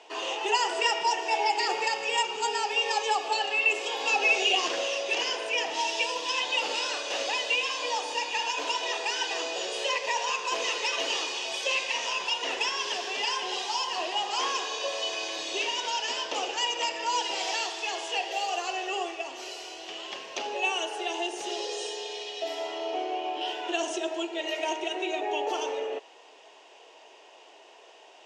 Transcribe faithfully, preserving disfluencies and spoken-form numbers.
Gracias porque llegaste a tiempo en la vida de O'Farrill y su familia. Gracias porque un año más el diablo se quedó con las ganas, se quedó con las ganas, se quedó con las ganas. Mi alma adora a Jehová y adoramos, Rey de Gloria. Gracias, Señor, aleluya. Gracias, Jesús. Gracias porque llegaste a tiempo, Padre.